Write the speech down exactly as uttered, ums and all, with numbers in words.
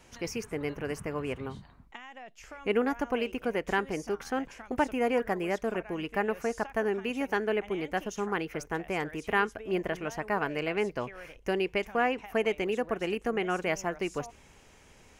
que existen dentro de este gobierno. En un acto político de Trump en Tucson, un partidario del candidato republicano fue captado en vídeo dándole puñetazos a un manifestante anti-Trump mientras lo sacaban del evento. Tony Petway fue detenido por delito menor de asalto y puesto